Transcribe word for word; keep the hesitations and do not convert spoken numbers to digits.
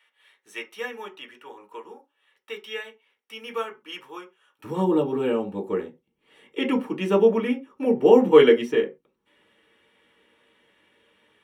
যেতিয়াই মই টিভিটো অন কৰোঁ তেতিয়াই তিনিবাৰ বিপ হৈ ধোঁৱা ওলাবলৈ আৰম্ভ কৰে। এইটো ফুটি যাব বুলি মোৰ বৰ ভয় লাগিছে।